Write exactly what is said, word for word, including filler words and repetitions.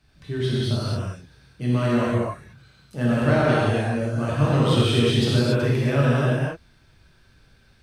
Pearson sign in my yard. And I'm proud of that. My homeowner association said that taken down.